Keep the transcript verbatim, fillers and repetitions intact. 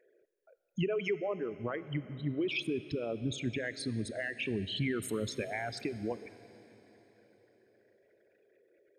You know, you wonder, right? You you wish that uh, Mister Jackson was actually here for us to ask him what